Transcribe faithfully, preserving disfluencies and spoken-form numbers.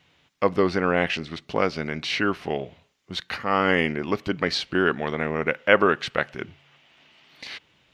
of those interactions was pleasant and cheerful. It was kind. It lifted my spirit more than I would have ever expected.